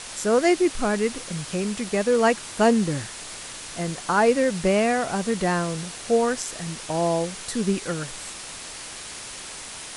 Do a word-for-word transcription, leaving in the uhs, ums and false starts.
So they departed and came together like thunder, and either bare other down, horse and all, to the earth.